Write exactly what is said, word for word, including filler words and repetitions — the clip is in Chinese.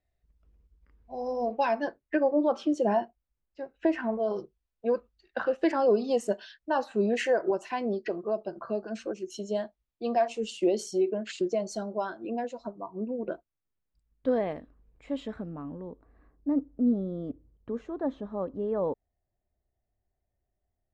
哦，哇，那这个工作听起来就非常的有和非常有意思。那属于是我猜你整个本科跟硕士期间应该是学习跟实践相关，应该是很忙碌的。对，确实很忙碌。那你读书的时候也有